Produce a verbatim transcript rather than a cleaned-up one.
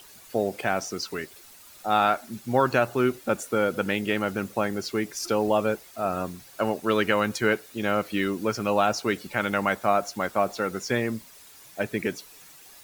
full cast this week. Uh, more Deathloop. That's the, the main game I've been playing this week. Still love it. Um, I won't really go into it. You know, if you listen to last week, you kind of know my thoughts. My thoughts are the same. I think it's